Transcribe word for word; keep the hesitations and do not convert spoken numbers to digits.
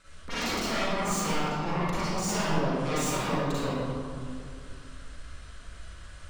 Pensja jako całe jest